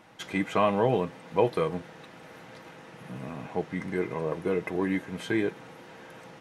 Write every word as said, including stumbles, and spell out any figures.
Just keeps on rolling, both of them. I uh, hope you can get it, or I've got it to where you can see it.